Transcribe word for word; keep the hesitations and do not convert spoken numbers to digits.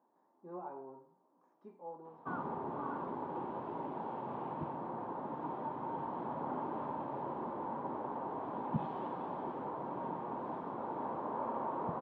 You know, I will skip all those.